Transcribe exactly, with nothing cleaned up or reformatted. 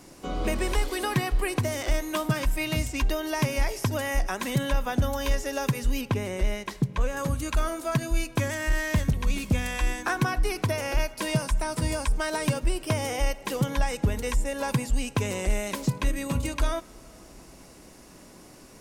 Baby, make we know they pretend. No, my feelings, it don't lie, I swear. I'm in love, I know when you say love is wicked. Oh yeah, would you come for the weekend, weekend? I'm addicted to your style, to your smile and your big head. Don't like when they say love is wicked. Baby, would you come?